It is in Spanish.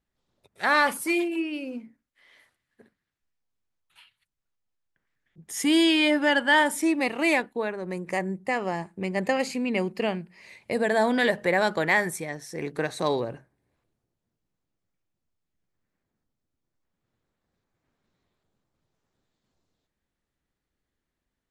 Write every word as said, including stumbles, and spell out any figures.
Ah, sí. Sí, es verdad, sí, me reacuerdo, me encantaba, me encantaba Jimmy Neutron. Es verdad, uno lo esperaba con ansias, el crossover.